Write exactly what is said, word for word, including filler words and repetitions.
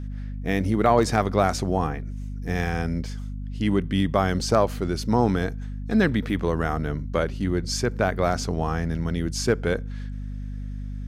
and he would always have a glass of wine, and he would be by himself for this moment, and there'd be people around him, but he would sip that glass of wine, and when he would sip it,